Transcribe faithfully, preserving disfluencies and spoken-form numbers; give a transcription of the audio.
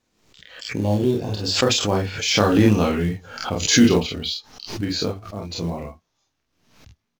Lowry and his first wife, Charlene Lowry, have two daughters, Lisa and Tamara.